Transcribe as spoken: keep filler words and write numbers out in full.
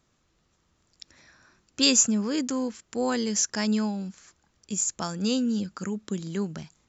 песня выйду в поле с конем в исполнении группы любэ